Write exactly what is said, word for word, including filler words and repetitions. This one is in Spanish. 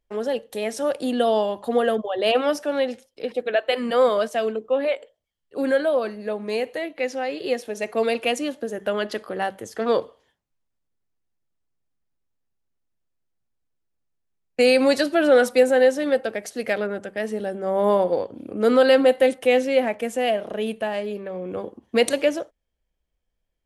Ponemos el queso y lo, como lo molemos con el, el chocolate, no, o sea, uno coge, uno lo, lo mete el queso ahí y después se come el queso y después se toma el chocolate. Es como, sí, muchas personas piensan eso y me toca explicarles, me toca decirles, no, no, no le mete el queso y deja que se derrita ahí, no, no, mete el queso.